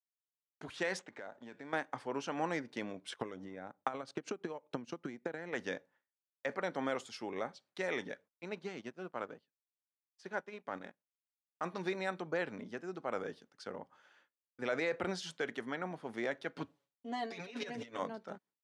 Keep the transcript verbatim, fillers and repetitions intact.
που χέστηκα, γιατί με αφορούσε μόνο η δική μου ψυχολογία, αλλά σκέψου ότι το μισό Twitter έλεγε, έπαιρνε το μέρος της Σούλας και έλεγε, είναι γκέι, γιατί δεν το παραδέχεται. Σιγά τι είπανε, αν τον δίνει, αν τον παίρνει, γιατί δεν το παραδέχεται, ξέρω. Δηλαδή έπαιρνε εσωτερικευμένη ομοφοβία και από ναι, την ναι, ίδια την κοινότητα.